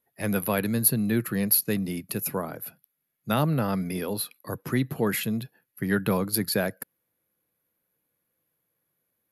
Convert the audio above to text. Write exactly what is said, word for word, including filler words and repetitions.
and the vitamins and nutrients they need to thrive. Nom Nom meals are pre-portioned for your dog's exact